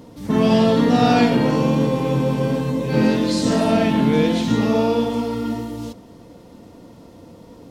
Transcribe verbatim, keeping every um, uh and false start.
From thy wounded side which flows